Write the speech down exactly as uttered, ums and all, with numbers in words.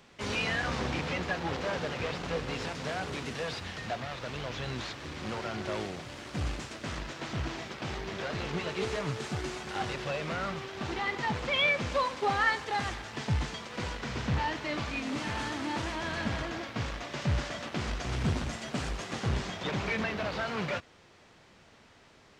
I fent costat en aquest dissabte vint-i-tres de març de mil nou-cents noranta-u. Ràdios Mil aquí estem, a l'F M quaranta-sis punt quatre, al teu final. I un ritme interessant que